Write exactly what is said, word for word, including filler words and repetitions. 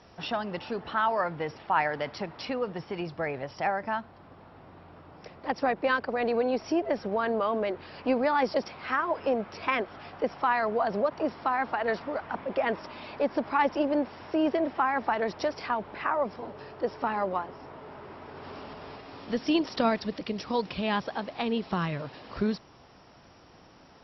Showing the true power of this fire that took two of the city's bravest. Erica? That's right, Bianca, Randy, when you see this one moment, you realize just how intense this fire was, what these firefighters were up against. It surprised even seasoned firefighters just how powerful this fire was. The scene starts with the controlled chaos of any fire. Crews